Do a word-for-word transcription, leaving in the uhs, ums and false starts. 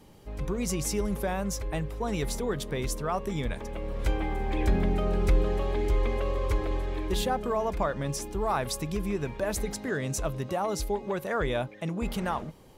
breezy ceiling fans, and plenty of storage space throughout the unit. The Chaparral Apartments thrives to give you the best experience of the Dallas-Fort Worth area, and we cannot